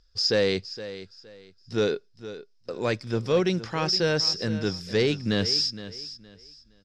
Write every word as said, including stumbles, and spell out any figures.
say say say the the like the voting process and the vagueness